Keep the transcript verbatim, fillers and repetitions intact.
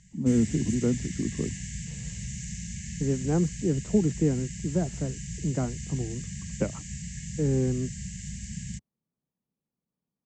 med se på dit ansigtsudtryk. Jeg vil nærmest, jeg vil tro, det sker i hvert fald en gang om ugen. Ja. Øhm,